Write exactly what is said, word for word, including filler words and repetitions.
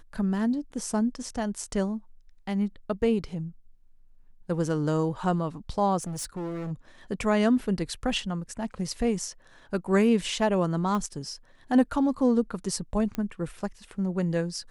commanded the sun to stand still, and it obeyed him. There was a low hum of applause in the schoolroom, a triumphant expression on McSnagley's face, a grave shadow on the master's, and a comical look of disappointment reflected from the windows,